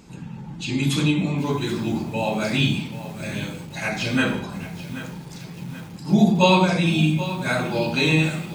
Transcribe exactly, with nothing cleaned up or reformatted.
که میتونیم اون رو به روح باوری ترجمه بکنیم. روح باوری در واقع